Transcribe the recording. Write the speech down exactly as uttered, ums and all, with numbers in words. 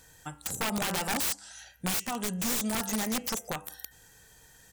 trois mois d'avance, mais je parle de douze mois d'une année. Pourquoi ?